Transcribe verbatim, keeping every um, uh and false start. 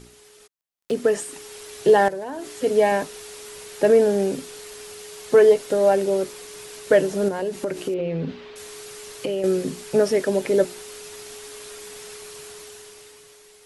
Y pues la verdad sería también un proyecto algo personal porque, em, no sé, como que lo